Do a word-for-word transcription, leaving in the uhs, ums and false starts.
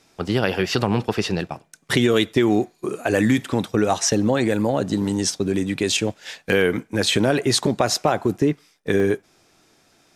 dire, et réussir dans le monde professionnel. Pardon. Priorité au, à la lutte contre le harcèlement également, a dit le ministre de l'Éducation euh, nationale. Est-ce qu'on ne passe pas à côté euh,